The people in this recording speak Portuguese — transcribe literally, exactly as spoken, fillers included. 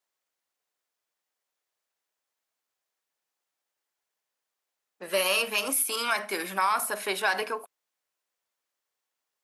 Vem, vem sim, Matheus. Nossa, a feijoada que eu